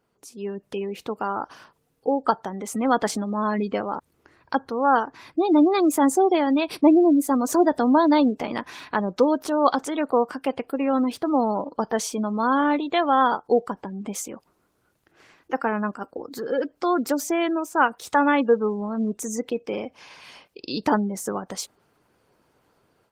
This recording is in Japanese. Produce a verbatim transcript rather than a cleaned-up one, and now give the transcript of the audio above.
自由っていう人が多かったんですね、私の周りでは。あとは、ね、何々さんそうだよね、何々さんもそうだと思わないみたいな、あの、同調圧力をかけてくるような人も、私の周りでは多かったんですよ。だからなんかこう、ずっと女性のさ、汚い部分を見続けていたんです、私。